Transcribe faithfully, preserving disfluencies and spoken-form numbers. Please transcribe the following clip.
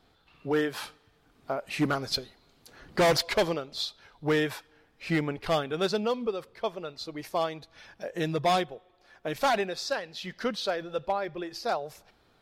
with uh, humanity. God's covenants with humankind. And there's a number of covenants that we find uh, in the Bible. In fact, in a sense, you could say that the Bible itself